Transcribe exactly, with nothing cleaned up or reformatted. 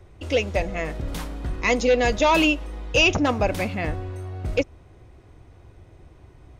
Clinton हैं। Angelina Jolie eight number पे हैं।